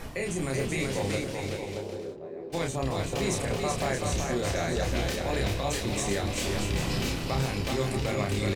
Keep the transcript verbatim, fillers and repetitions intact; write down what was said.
Ensimmäisen viikon voin sanoa, että viisi kertaa päivässä syödään ja paljon kasviksia, vähän jokipäivähiiliä.